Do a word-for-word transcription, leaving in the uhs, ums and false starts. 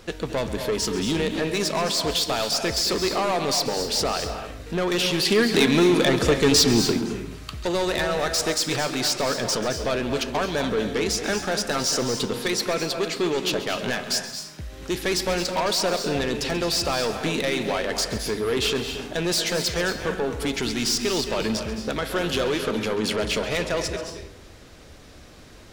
above the face of the unit, and these are switch style sticks, so they are on the smaller side. No issues here, they move and click in smoothly. Below the analog sticks, we have the start and select button, which are membrane based and press down similar to the face buttons, which we will check out next. The face buttons are set up in the Nintendo style B A Y X configuration, and this transparent purple features the Skittles buttons that my friend Joey from Joey's Retro Handhelds